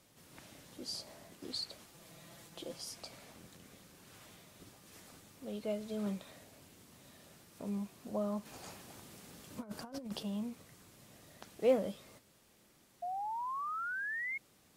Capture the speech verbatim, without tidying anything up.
Just, just, just. What are you guys doing? Um, well, our cousin came. Really?